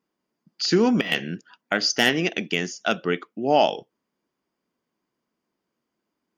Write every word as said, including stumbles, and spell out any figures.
Two men are standing against a brick wall.